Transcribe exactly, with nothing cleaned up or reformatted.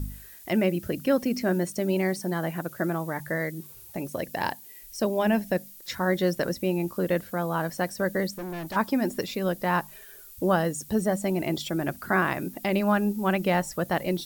and maybe plead guilty to a misdemeanor. So now they have a criminal record, things like that. So one of the charges that was being included for a lot of sex workers in the documents that she looked at was possessing an instrument of crime. Anyone want to guess what that in-